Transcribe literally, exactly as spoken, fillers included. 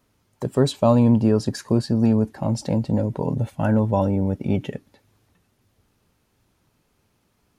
The first volume deals exclusively with Constantinople, the final volume with Egypt.